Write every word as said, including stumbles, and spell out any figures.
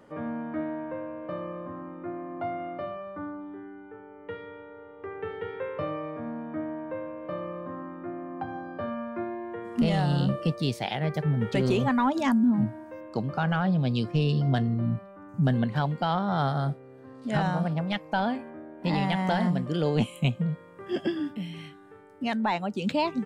Cái, yeah. cái chia sẻ đó chắc mình chưa. Rồi chỉ có nói với anh không? Cũng có nói nhưng mà nhiều khi mình mình mình không có yeah. không có mình không nhắc tới. Cái gì à. nhắc tới thì mình cứ lui. Nghe anh bàn qua chuyện khác.